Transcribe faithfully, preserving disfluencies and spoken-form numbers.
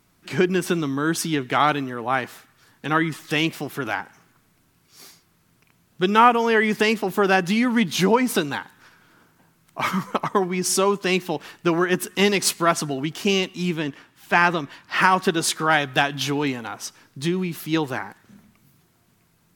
goodness and the mercy of God in your life? And are you thankful for that? But not only are you thankful for that, do you rejoice in that? Are we so thankful that we're, it's inexpressible? We can't even fathom how to describe that joy in us. Do we feel that?